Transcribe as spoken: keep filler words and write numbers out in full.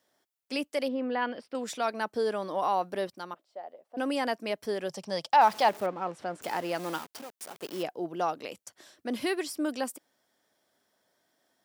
Glitter i himlen, storslagna pyron och avbrutna matcher. Fenomenet med pyroteknik ökar på de allsvenska arenorna trots att det är olagligt. Men hur smugglas det?